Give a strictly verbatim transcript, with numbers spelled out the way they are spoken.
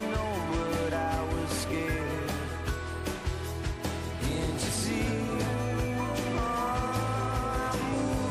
No, but I was scared. Can't you see?